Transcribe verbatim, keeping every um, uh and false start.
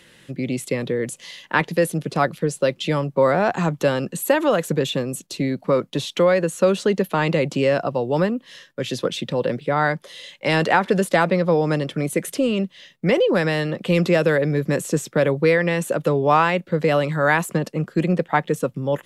beauty standards. Activists and photographers like Jion Bora have done several exhibitions to, quote, destroy the socially defined idea of a woman, which is what she told N P R. And after the stabbing of a woman in twenty sixteen, many women came together in movements to spread awareness of the wide prevailing harassment, including the practice of multiple